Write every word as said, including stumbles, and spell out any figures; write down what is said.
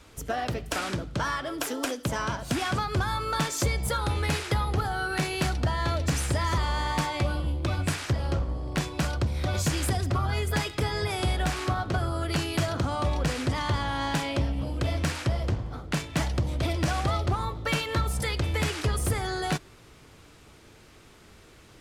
It's perfect from the bottom to the top. Yeah, my mama, she told me don't worry about your size. She says boys like a little more booty to hold at night. And no, I won't be no stick figure silly.